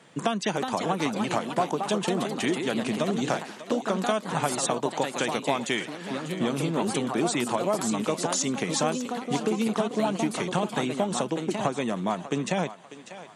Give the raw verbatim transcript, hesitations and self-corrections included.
唔單止係台灣嘅議題，包括爭取民主、人權等議題，都更加係受到國際嘅關注。楊憲宏仲表示，台灣唔能夠獨善其身，亦都應該關注其他地方受到迫害嘅人民，並且係